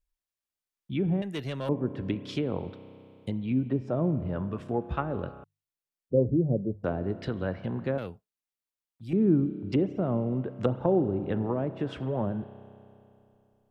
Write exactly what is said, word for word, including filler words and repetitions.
You handed him over to be killed, and you disowned him before Pilate, though he had decided to let him go. You disowned the holy and righteous one